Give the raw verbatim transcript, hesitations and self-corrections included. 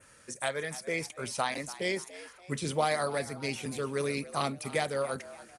is evidence-based or science-based, which is why our resignations are really um, together are